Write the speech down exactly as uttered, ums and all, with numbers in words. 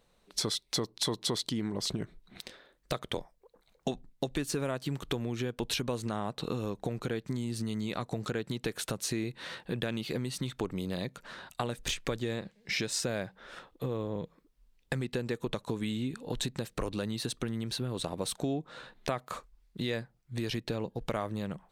Co, co, co, co s tím vlastně? Takto. O, opět se vrátím k tomu, že je potřeba znát uh, konkrétní znění a konkrétní textaci daných emisních podmínek, ale v případě, že se uh, emitent jako takový ocitne v prodlení se splněním svého závazku, tak je věřitel oprávněn